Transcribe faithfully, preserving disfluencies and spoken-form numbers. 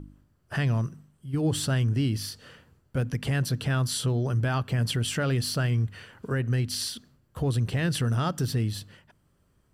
hang on, you're saying this, but the Cancer Council and Bowel Cancer Australia is saying red meat's causing cancer and heart disease.